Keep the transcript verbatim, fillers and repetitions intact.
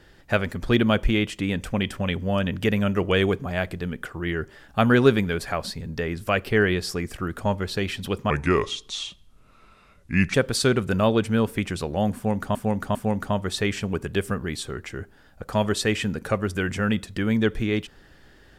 Having completed my P H D in twenty twenty-one and getting underway with my academic career, I'm reliving those halcyon days vicariously through conversations with my guests. Each episode of The Knowledge Mill features a long-form conform, conform conversation with a different researcher, a conversation that covers their journey to doing their P H D.